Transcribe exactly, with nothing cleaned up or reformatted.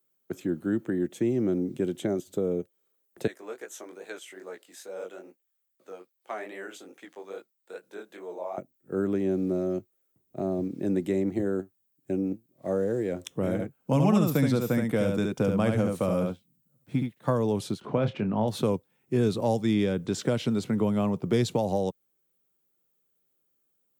with your group or your team and get a chance to take a look at some of the history, like you said, and the pioneers and people that, that did do a lot early in the um, in the game here in our area. Right. Yeah. Well, well, one, one of the things, things I think uh, that uh, might have uh, piqued Carlos's question also is all the uh, discussion that's been going on with the Baseball Hall